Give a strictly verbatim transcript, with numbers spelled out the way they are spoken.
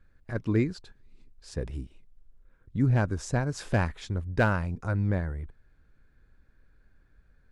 "At least," said he, "you have the satisfaction of dying unmarried."